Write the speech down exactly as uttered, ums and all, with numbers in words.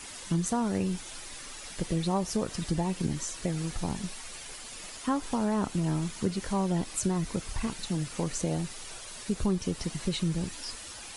I'm sorry, but there's all sorts of tobacconists, Farrell replied. How far out, now, would you call that smack with the patch on it for sale? He pointed to the fishing boats.